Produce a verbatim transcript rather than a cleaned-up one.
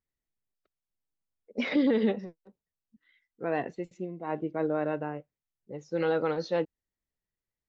Vabbè, sei simpatico allora, dai. Nessuno la conosceva.